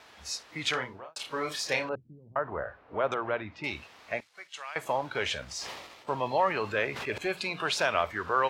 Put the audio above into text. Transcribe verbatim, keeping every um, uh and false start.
featuring rust-proof stainless steel hardware, weather-ready teak, and quick-dry foam cushions. For Memorial Day, get fifteen percent off your Burrow